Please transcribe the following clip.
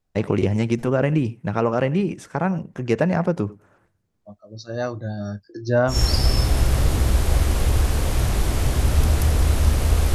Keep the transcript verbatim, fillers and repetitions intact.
Eh, kuliahnya gitu Kak Randy. Nah kalau Kak Randy sekarang kegiatannya apa tuh? Oh, kalau saya udah kerja, Mas.